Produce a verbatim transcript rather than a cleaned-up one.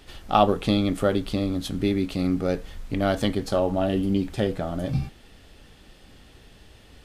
Albert King and Freddie King and some B B King, but you know, I think it's all my unique take on it.